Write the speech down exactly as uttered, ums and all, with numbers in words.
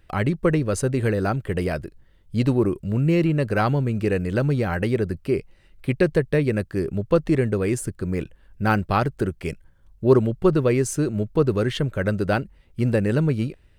அடிப்படை வசதிகளெல்லாம் கிடையாது. இது ஒரு முன்னேறின கிராமமெங்கிற நிலமைய அடையறதுக்கே கிட்டத்தட்ட எனக்கு முப்பத்திரண்டு வயசுக்கு மேல் நான் பார்த்திருக்கேன். ஒரு முப்பது வயசு முப்பது வருஷம் கடந்துதான் இந்த நிலைமையை